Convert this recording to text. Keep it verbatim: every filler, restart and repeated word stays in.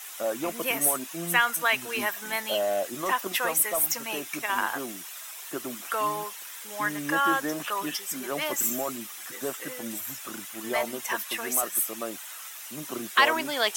Yes, sounds like we have many tough choices to make. Uh, go warn the God, go to Ziavis. Many tough choices. I don't really like